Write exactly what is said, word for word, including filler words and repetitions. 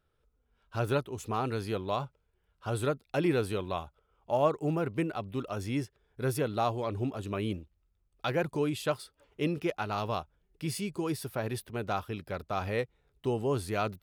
حضرت عثمان رضی اللہ، حضرت علی رضی اللہ اور عمر بن عبد العزیز رضی اللہ عنہم اجمعین، اگر کوئی شخص ان کے علاوہ کسی کو اس فہرست میں داخل کرتا ہے تو وہ زیادتی